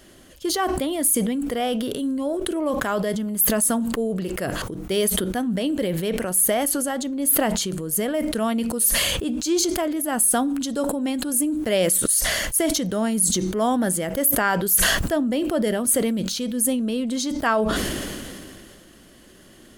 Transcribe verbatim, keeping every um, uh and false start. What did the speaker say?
que já tenha sido entregue em outro local da administração pública. O texto também prevê processos administrativos eletrônicos e digitalização de documentos impressos. Certidões, diplomas e atestados também poderão ser emitidos em meio digital.